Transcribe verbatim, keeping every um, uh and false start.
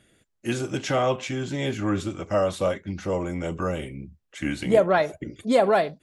Is it the child choosing it, or is it the parasite controlling their brain choosing yeah, it? Yeah, right. Yeah, right.